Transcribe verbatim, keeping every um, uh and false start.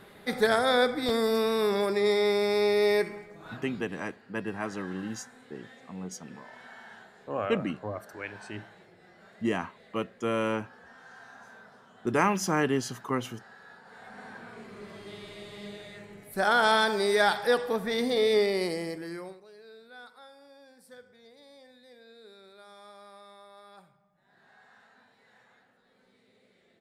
كتاب منير. I think that it, that it has a release date, unless I'm wrong. Well, Could be. We'll have to wait and see. Yeah, but uh, the downside is, of course, with ثاني عطفه ليضل عن سبيل الله